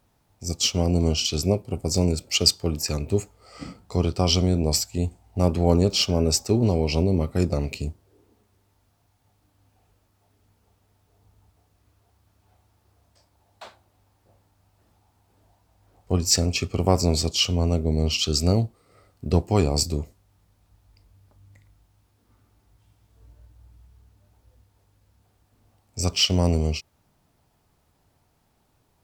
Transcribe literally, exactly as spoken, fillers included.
Zatrzymany mężczyzna prowadzony jest przez policjantów korytarzem jednostki. Na dłonie trzymane z tyłu nałożone ma kajdanki. Policjanci prowadzą zatrzymanego mężczyznę do pojazdu. Zatrzymany mężczyzna